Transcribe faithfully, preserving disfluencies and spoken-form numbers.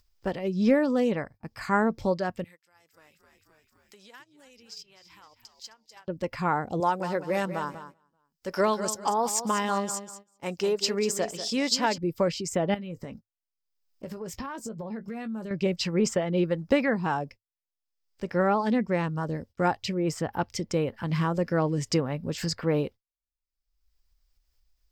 But a year later, a car pulled up in her driveway. The young lady she had helped jumped out of the car along with her grandma. The girl was all smiles and gave Teresa a huge hug before she said anything. If it was possible, her grandmother gave Teresa an even bigger hug. The girl and her grandmother brought Teresa up to date on how the girl was doing, which was great.